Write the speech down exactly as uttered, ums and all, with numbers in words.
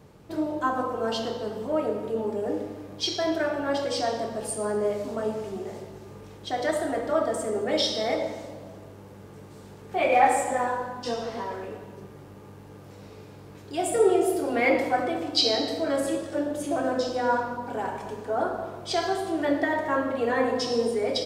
Pentru a vă cunoaște pe voi, în primul rând, și pentru a cunoaște și alte persoane mai bine. Și această metodă se numește fereastra Johari. Este un instrument foarte eficient folosit în psihologia practică și a fost inventat cam prin anii cincizeci